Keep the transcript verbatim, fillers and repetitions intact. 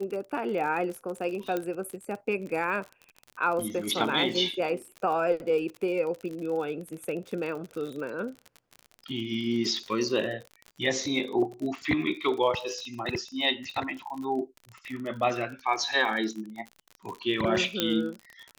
detalhar, eles conseguem fazer você se apegar aos e personagens justamente. E à história e ter opiniões e sentimentos, né? Isso, pois é. E assim, o, o filme que eu gosto assim, mais assim, é justamente quando o filme é baseado em fatos reais, né? Porque eu uhum. acho que